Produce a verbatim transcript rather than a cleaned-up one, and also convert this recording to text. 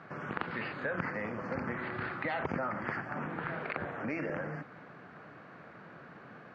Something, something, got some leaders